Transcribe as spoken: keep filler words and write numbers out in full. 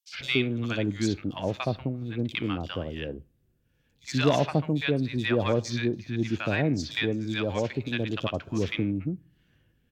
bestehenden religiösen Auffassungen sind immateriell. Diese Auffassung werden Sie sehr häufig, diese Differenz werden Sie sehr häufig in der Literatur finden.